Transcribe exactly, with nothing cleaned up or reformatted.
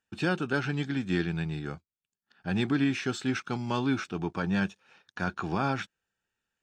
Утята даже не глядели на нее. Они были еще слишком малы, чтобы понять, как важно